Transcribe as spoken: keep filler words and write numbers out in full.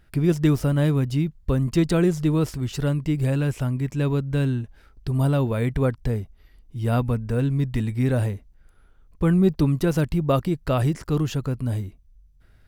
एकवीस दिवसांऐवजी पंचेचाळीस दिवस विश्रांती घ्यायला सांगितल्याबद्दल तुम्हाला वाईट वाटतंय याबद्दल मी दिलगीर आहे, पण मी तुमच्यासाठी बाकी काहीच करू शकत नाही.